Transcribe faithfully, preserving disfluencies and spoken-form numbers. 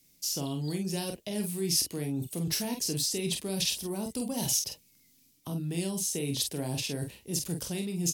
Song rings out every spring from tracts of sagebrush throughout the West. A male sage thrasher is proclaiming his